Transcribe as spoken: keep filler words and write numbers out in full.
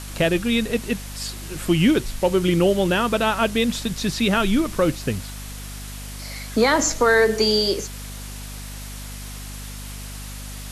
category. It, it, it's for you, it's probably normal now, but I, I'd be interested to see how you approach things. Yes, for the